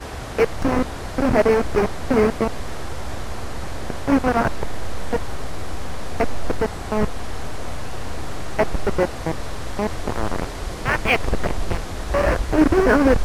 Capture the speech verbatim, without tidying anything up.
It's not the headache, it's the music. We were on expedition. Expedition. Not expedition. We went on a